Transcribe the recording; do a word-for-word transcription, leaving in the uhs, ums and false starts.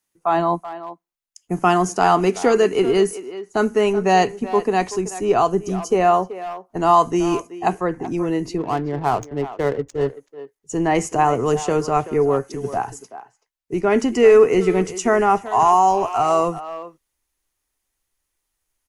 final, final, your final style. Make sure that it is something that people can actually see all the detail and all the effort that you went into on your house. Make sure it's a it's a nice style that really shows off your work to the best. What you're going to do is you're going to turn off all of